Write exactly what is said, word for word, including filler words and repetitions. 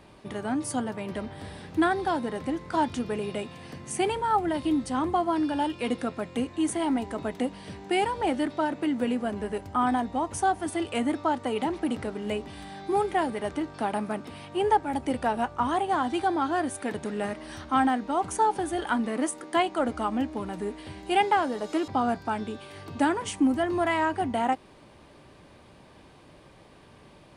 என்றுதான் சொல்ல வேண்டும். நான்காவது இடத்தில் காற்று வெளியிடை. சினிமா உலகின் ஜாம்பவான்களால் எடுக்கப்பட்டு இசையமைக்கப்பட்டு பெரும் எதிர்பார்ப்பில் வெளிவந்தது. ஆனால் பாக்ஸ் ஆபீஸில் எதிர்பார்த்த இடம் பிடிக்கவில்லை. மூன்றாவது இடத்தில் கடம்பன். இந்த படத்திற்காக ஆர்யா அதிகமாக ரிஸ்க் எடுத்துள்ளார். ஆனால் பாக்ஸ் ஆபீஸில் அந்த ரிஸ்க் கை கொடுக்காமல் போனது. இரண்டாவது இடத்தில் பவர் பாண்டி. தனுஷ் முதல் முறையாக டைரக்ட்